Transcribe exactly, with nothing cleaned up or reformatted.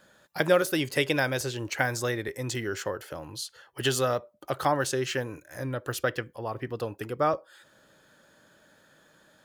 I've noticed that you've taken that message and translated it into your short films, which is a, a conversation and a perspective a lot of people don't think about.